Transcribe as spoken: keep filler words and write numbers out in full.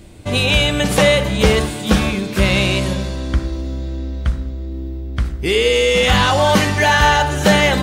him and said, yes, you can. Yeah, I want to drive the